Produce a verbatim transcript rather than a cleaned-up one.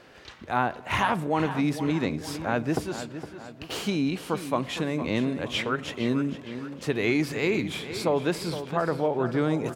Uh, have one of these meetings. Uh, this is key for functioning in a church in today's age. So this is part of what we're doing. It's